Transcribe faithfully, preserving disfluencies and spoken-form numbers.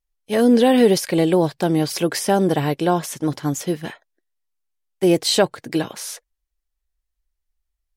Jag undrar hur det skulle låta om jag slog sönder det här glaset mot hans huvud. Det är ett tjockt glas.